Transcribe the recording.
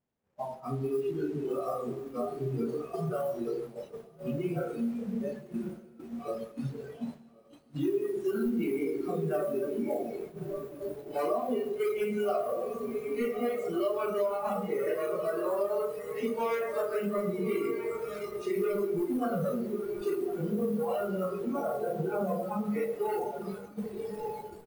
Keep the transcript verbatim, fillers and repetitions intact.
지금 좋아하는